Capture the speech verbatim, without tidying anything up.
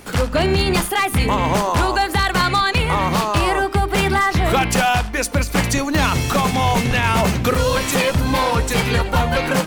Кругом меня сразит, ага. Кругом взорвомомит, ага. И руку предложит, хотя без перспектив нет. Come on now. Крутит, мутит, любовь вокруг